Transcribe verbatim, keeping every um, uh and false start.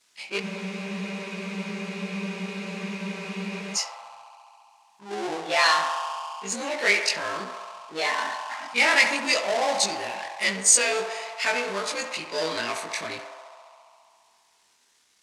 It Ooh, yeah. Isn't that a great term? Yeah. Yeah, and I think we all do that. And so, having worked with people now for twenty